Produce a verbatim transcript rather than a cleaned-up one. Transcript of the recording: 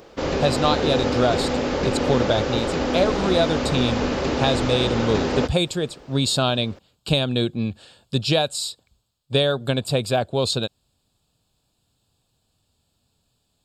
has not yet addressed its quarterback needs. Every other team has made a move. The Patriots re-signing Cam Newton. The Jets, they're going to take Zach Wilson.